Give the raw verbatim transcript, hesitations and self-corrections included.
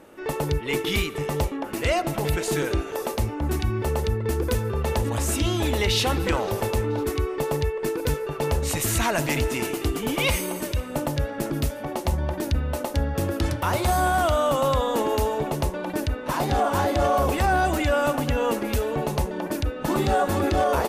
Les guides, les professeurs. Voici les champions. C'est ça la vérité. Aïe, aïe, aïe, yo, yo, yo, yo, yo, yo.